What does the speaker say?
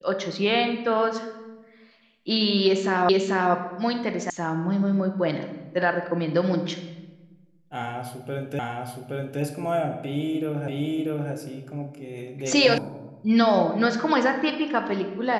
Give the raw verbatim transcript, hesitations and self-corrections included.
ochocientos y estaba, y estaba muy interesante, estaba muy, muy, muy buena. Te la recomiendo mucho. Ah, súper ente- ah, súper. Entonces como de vampiros, vampiros, así como que de Sí, o- como... no, no es como esa típica película